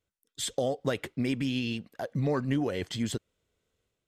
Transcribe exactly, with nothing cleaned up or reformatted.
all like maybe more new wave to use